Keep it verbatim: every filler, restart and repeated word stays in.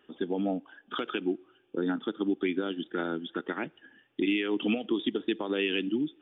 C'est vraiment très très beau. Il y a un très très beau paysage jusqu'à jusqu'à Carhaix. Et autrement, on peut aussi passer par la R N douze.